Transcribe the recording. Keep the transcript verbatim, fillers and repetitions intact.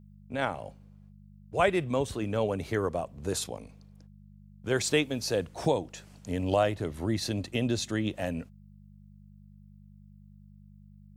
Now, why did mostly no one hear about this one? Their statement said, quote, in light of recent industry and